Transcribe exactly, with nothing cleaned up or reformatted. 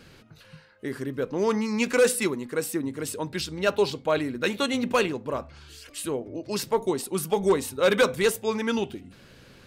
Эх, ребят, ну не, некрасиво, некрасиво, некрасиво. Он пишет, меня тоже полили. Да никто меня не полил, брат. Все, успокойся, успокойся. А, ребят, две с половиной минуты.